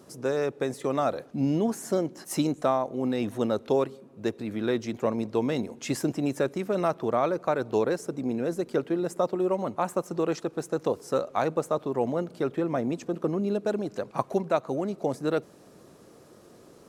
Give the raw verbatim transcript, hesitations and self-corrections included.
de pensionare. Nu sunt ținta unei vânători de privilegii într-un anumit domeniu, ci sunt inițiative naturale care doresc să diminueze cheltuielile statului român. Asta se dorește peste tot, să aibă statul român cheltuieli mai mici pentru că nu ni le permitem. Acum, dacă unii consideră